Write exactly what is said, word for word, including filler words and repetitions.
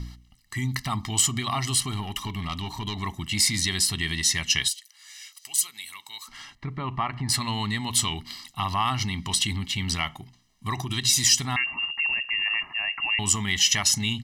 King tam pôsobil až do svojho odchodu na dôchodok v roku devätnásťstodeväťdesiatšesť. V posledných rokoch trpel Parkinsonovou nemocou a vážnym postihnutím zraku. V roku dvetisícštrnásť zomrieť šťastný